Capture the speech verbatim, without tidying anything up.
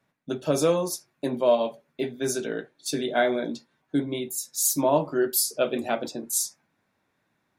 The puzzles involve a visitor to the island who meets small groups of inhabitants.